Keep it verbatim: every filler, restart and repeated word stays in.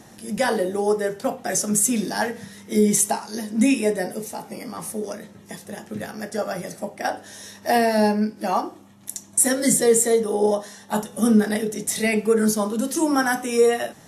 gallerlådor, proppar som sillar i stall. Det är den uppfattningen man får efter det här programmet. Jag var helt chockad. Um, ja. Sen visar det sig då att hundarna är ute i trädgården och sånt. Och då tror man att det är